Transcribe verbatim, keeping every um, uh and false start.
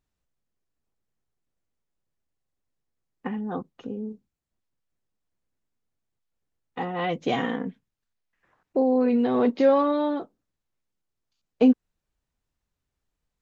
Ah, ok. Ah, ya. Uy, no, yo